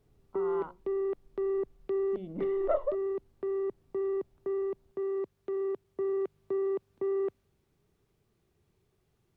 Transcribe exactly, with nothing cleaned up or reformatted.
อ่าจริง